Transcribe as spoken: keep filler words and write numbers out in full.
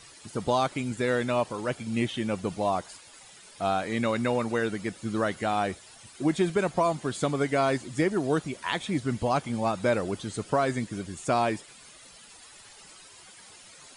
Just the blocking's there enough, or recognition of the blocks, uh, you know, and knowing where to get to the right guy, which has been a problem for some of the guys. Xavier Worthy actually has been blocking a lot better, which is surprising because of his size.